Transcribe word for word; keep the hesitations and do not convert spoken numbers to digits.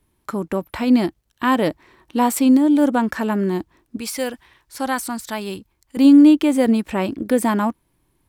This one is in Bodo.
खौ दबथायनो आरो लासैनो लोरबां खालामनो बिसोर सरासनस्रायै रिंनि गेजेरनिफ्राय गोजानाव